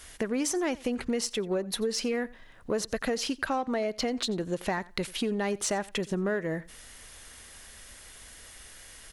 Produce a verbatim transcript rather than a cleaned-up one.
The reason I think Mister Woods was here was because he called my attention to the fact a few nights after the murder